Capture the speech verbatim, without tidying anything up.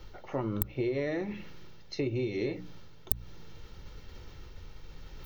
from here to here